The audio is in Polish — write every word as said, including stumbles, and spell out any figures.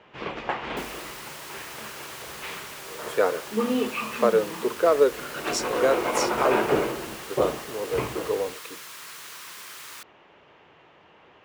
Ofiarę. Parę turkawek, cygarc, albo dwa młode gołąbki.